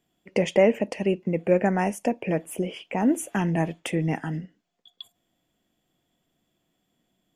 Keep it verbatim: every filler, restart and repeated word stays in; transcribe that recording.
Der stellvertretende Bürgermeister plötzlich ganz andere Töne an.